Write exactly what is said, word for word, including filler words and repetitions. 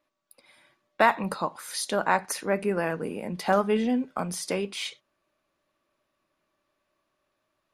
Batinkoff still acts regularly in television, on stage